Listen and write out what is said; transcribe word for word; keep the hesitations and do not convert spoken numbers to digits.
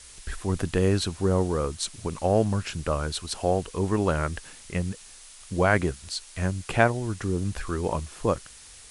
before the days of railroads, when all merchandise was hauled overland in wagons and cattle were driven through on foot.